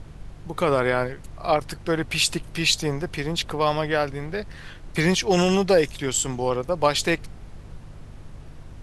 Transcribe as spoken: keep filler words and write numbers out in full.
Bu kadar yani. Artık böyle piştik piştiğinde, pirinç kıvama geldiğinde pirinç ununu da ekliyorsun bu arada. Başta ek-